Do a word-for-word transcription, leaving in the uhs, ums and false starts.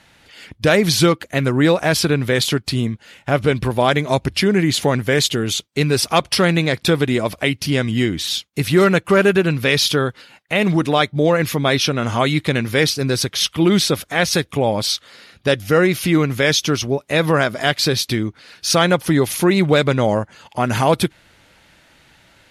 Dave Zook and the Real Asset Investor team have been providing opportunities for investors in this uptrending activity of A T M use. If you're an accredited investor and would like more information on how you can invest in this exclusive asset class that very few investors will ever have access to, sign up for your free webinar on how to